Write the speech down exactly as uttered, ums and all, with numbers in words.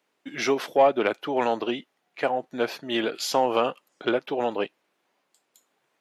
Rue Geoffroy de la Tour Landry, quarante-neuf mille cent vingt La Tour-Landry